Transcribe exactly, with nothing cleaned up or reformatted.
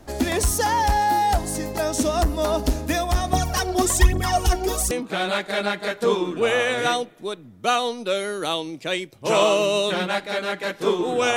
Cresceu, se transformou, deu a volta por cima, ela que o sim. We're outward bound around Cape Horn.